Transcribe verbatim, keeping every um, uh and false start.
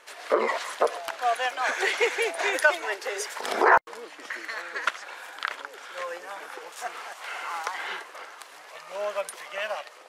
Well, they're not. The government is. More them together.